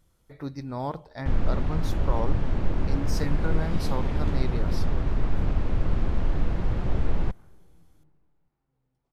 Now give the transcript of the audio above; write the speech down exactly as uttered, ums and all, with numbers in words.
To the north and urban sprawl in central and southern areas.